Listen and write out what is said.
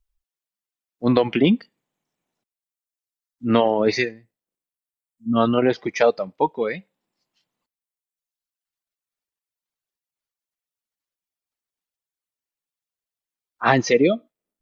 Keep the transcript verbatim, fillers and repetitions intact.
¿Un dumpling? No, ese no, no lo he escuchado tampoco, ¿eh? Ah, ¿en serio?